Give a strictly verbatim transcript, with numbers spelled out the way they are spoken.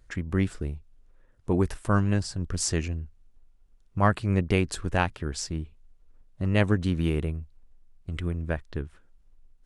briefly, but with firmness and precision, marking the dates with accuracy and never deviating into invective.